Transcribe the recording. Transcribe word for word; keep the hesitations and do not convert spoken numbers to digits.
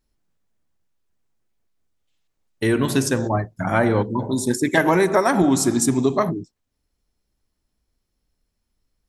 Eu não sei se é Muay Thai ou alguma coisa assim. Eu sei que agora ele está na Rússia, ele se mudou para a Rússia.